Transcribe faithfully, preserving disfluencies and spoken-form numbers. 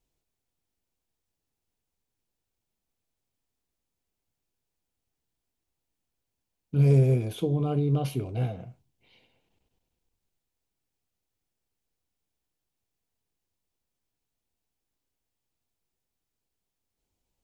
ええ、そうなりますよね。